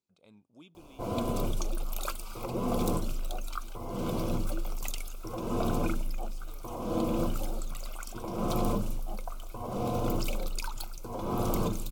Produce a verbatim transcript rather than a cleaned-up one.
And we believe